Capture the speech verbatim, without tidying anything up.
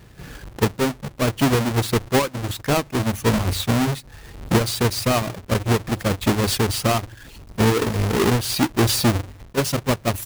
Portanto, a partir dali você pode buscar suas informações e acessar, a partir do aplicativo, acessar é, esse, esse, essa plataforma